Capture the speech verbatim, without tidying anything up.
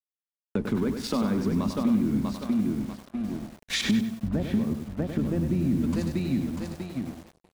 The correct size must be used. Must be used. That should then be used. Then be used. Then be used.